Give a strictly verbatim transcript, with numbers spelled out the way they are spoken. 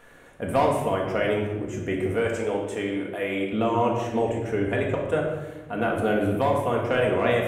Advanced flight training, which would be converting onto a large multi-crew helicopter, and that was known as advanced flight training, or A F